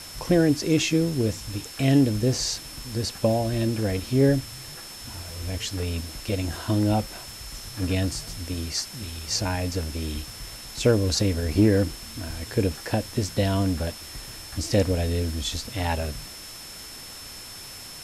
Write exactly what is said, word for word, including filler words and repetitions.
clearance issue with the end of this this ball end right here. Uh, it's actually getting hung up against the, the sides of the servo saver here. Uh, I could have cut this down, but instead what I did was just add a